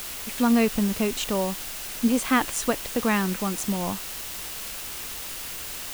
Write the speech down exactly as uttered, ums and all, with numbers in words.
He flung open the coach door, and his hat swept the ground once more.